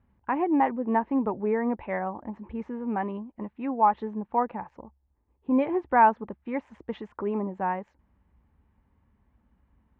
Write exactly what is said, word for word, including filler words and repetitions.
I had met with nothing but wearing apparel and some pieces of money and a few watches in the forecastle. He knit his brows with a fierce suspicious gleam in his eyes.